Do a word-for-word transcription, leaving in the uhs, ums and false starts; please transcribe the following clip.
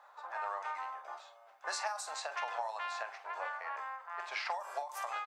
and their own communities. This house in Central Harlem is centrally located. It's a short walk from the